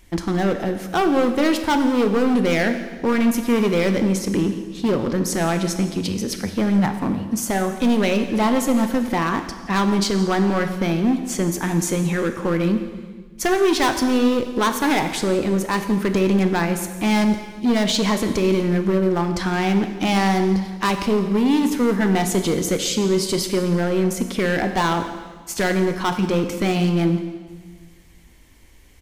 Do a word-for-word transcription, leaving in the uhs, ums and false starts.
mental note of, oh, well, there's probably a wound there or an insecurity there that needs to be healed. And so I just thank you, Jesus, for healing that for me. So anyway, that is enough of that. I'll mention one more thing since I'm sitting here recording. Someone reached out to me last night, actually, and was asking for dating advice. And, you know, she hasn't dated in a really long time. And I could read through her messages that she was just feeling really insecure about starting the coffee date thing. And